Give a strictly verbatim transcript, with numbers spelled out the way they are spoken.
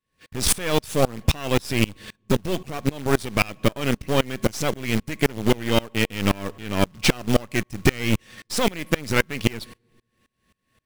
his failed foreign policy. The bullcrap numbers about the unemployment, that's not really indicative of where we are in, in our in our job market today. So many things that I think he has